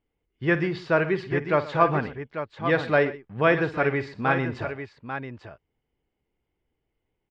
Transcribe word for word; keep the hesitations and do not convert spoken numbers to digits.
यदि सर्भिस भित्र छ भने यसलाई वैध सर्भिस मानिन्छ।